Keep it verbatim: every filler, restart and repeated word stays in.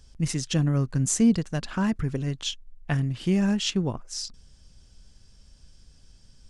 Missus General conceded that high privilege, and here she was.